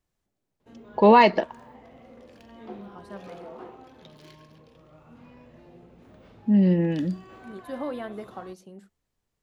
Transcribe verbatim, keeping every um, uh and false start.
国外的。嗯，好像没有。嗯，你最后一样，你得考虑清楚。